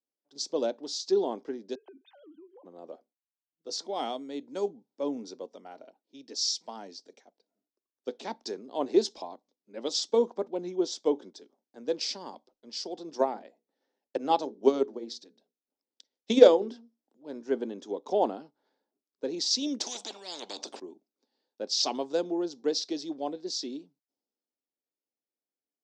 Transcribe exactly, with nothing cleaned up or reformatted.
Spilett was still on pretty distant from one another. The squire made no bones about the matter. He despised the captain. The captain, on his part, never spoke but when he was spoken to, and then sharp and short and dry, and not a word wasted. He owned, when driven into a corner, that he seemed to have been wrong about the crew, that some of them were as brisk as he wanted to see,